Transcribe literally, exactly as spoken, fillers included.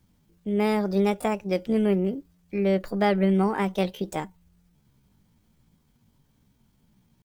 meurt d'une attaque de pneumonie, le probablement à Calcutta.